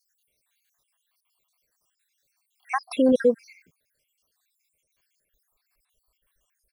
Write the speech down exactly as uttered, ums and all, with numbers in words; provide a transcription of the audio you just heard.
Teenage